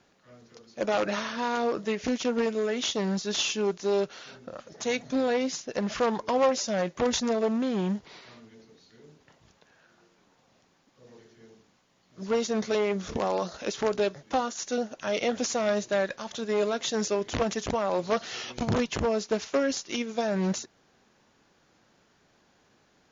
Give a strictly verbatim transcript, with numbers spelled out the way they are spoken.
about how the future relations should uh, take place. And from our side, personally me, recently, well, as for the past, I emphasized that after the elections of twenty twelve, which was the first event